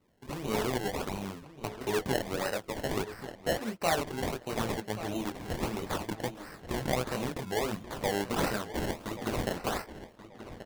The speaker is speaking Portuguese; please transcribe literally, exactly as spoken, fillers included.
dinheiro em coisa agora para fazer. Sempre para que você produza de conteúdo, que você tem um conteúdo muito bom, talvez